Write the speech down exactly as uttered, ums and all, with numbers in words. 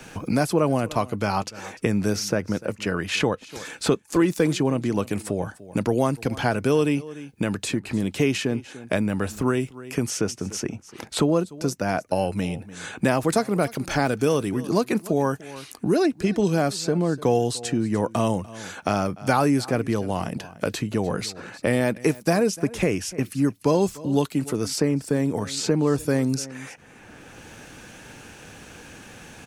And that's what I want to talk about in this segment of Jerry Short. So three things you want to be looking for. Number one, compatibility. Number two, communication. And number three, consistency. So what does that all mean? Now, if we're talking about compatibility, we're looking for really people who have similar goals to your own. Uh, values got to be aligned uh, to yours. And if that is the case, if you're both looking for the same thing or similar things,